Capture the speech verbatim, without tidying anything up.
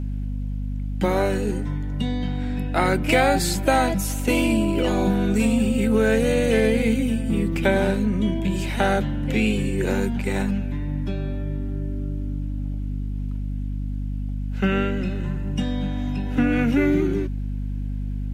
But I guess that's the only way you can be happy again. Hmm. Mm-hmm.